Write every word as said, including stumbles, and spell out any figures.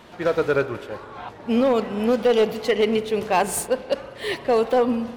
Pirate de reducere. Nu, nu de reducere în niciun caz. Căutăm